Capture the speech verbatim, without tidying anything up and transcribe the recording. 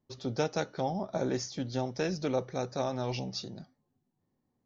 Poste d'attaquant à l'Estudiantes de La Plata en Argentine.